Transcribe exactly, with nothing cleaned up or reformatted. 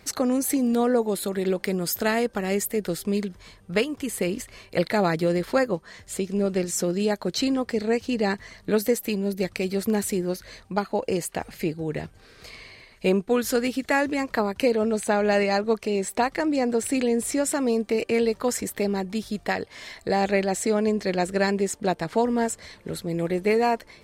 con un sinólogo sobre lo que nos trae para este dos mil veintiséis el caballo de fuego, signo del zodíaco chino que regirá los destinos de aquellos nacidos bajo esta figura. En Pulso Digital, Bianca Vaquero nos habla de algo que está cambiando silenciosamente el ecosistema digital, la relación entre las grandes plataformas, los menores de edad